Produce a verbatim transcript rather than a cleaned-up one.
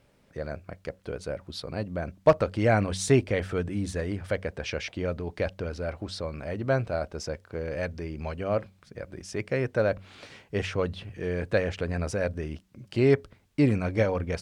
jelent meg kétezer-huszonegyben. Pataki János Székelyföld ízei, a Feketesas kiadó kétezer-huszonegyben, tehát ezek erdélyi magyar, erdélyi székelyételek, és hogy teljes legyen az erdélyi kép, Irina Georgescu